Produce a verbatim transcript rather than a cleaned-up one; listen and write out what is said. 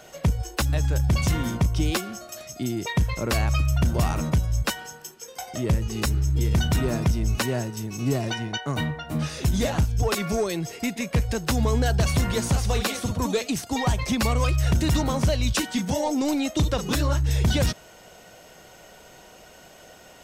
Это Ти Кей и Рэп Бар. Я один, я, я один, я один, я один uh. Я в поле воин, и ты как-то думал на досуге со своей супругой из кулак геморрой. Ты думал залечить его, ну не тут-то было. Я